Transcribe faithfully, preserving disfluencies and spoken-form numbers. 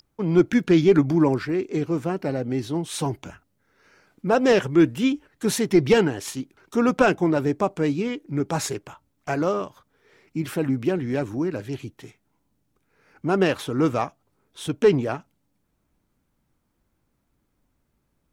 ne put payer le boulanger et revint à la maison sans pain. Ma mère me dit que c'était bien ainsi, que le pain qu'on n'avait pas payé ne passait pas. Alors, il fallut bien lui avouer la vérité. Ma mère se leva, se peigna,